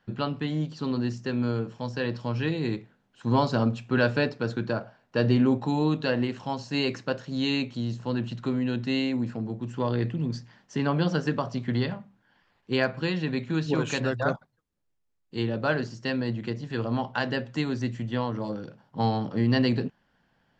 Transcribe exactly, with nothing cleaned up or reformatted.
plein de pays qui sont dans des systèmes euh, français à l'étranger. Et souvent, c'est un petit peu la fête parce que tu as, des locaux, tu as les Français expatriés qui se font des petites communautés où ils font beaucoup de soirées et tout. Donc, c'est c'est une ambiance assez particulière. Et après, j'ai vécu aussi au Ouais, je suis Canada. d'accord. Et là-bas, le système éducatif est vraiment adapté aux étudiants. Genre, euh, en une anecdote.